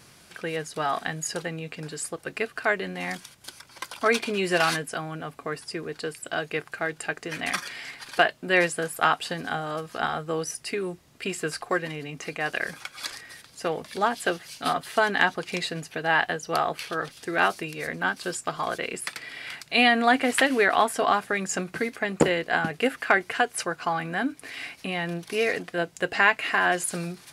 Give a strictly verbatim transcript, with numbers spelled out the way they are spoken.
as well. And so then you can just slip a gift card in there, or you can use it on its own, of course, too, with just a gift card tucked in there. But there's this option of uh, those two pieces coordinating together. So lots of uh, fun applications for that as well for throughout the year, not just the holidays. And like I said, we're also offering some pre-printed uh, gift card cuts, we're calling them. And the, the, the pack has some